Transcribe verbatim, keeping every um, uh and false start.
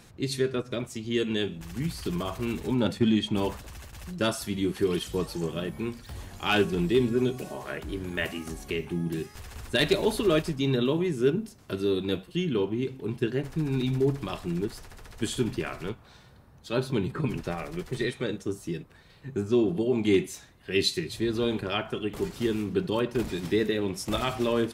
Ich werde das Ganze hier in der Wüste machen, um natürlich noch das Video für euch vorzubereiten. Also in dem Sinne, boah, immer dieses Geldudel. Seid ihr auch so Leute, die in der Lobby sind, also in der Pre-Lobby und direkt einen Emote machen müsst? Bestimmt ja, ne? Schreibt es mal in die Kommentare, würde mich echt mal interessieren. So, worum geht's? Richtig, wir sollen Charakter rekrutieren, bedeutet, der, der uns nachläuft,